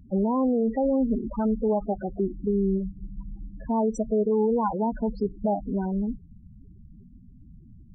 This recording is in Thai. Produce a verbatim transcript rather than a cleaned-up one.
แต่หน้านี้ก็ยังเห็นทำตัวปกติดีใครจะไปรู้ล่ะว่าเขาคิดแบบนั้น